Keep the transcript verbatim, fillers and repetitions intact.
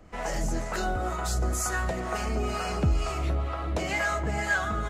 There's a ghost inside me. It all belongs.